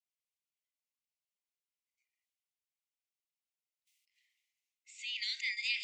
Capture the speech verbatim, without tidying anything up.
Sí, ¿no? Tendría